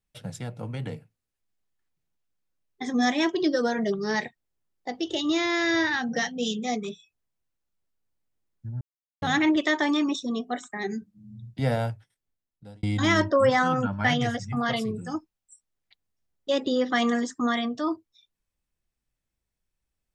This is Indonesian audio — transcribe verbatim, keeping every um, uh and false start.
nggak sih atau beda ya? Nah, sebenarnya aku juga baru dengar, tapi kayaknya agak beda deh. Hmm. Soalnya kan kita taunya Miss Universe kan. Iya. Dari Soalnya waktu yang finalis kemarin itu. itu, ya di finalis kemarin tuh